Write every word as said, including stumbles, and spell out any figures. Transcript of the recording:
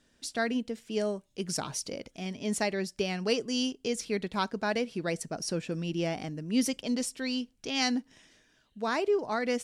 starting to feel exhausted. And Insider's Dan Whately is here to talk about it. He writes about social media and the music industry. Dan, why do artists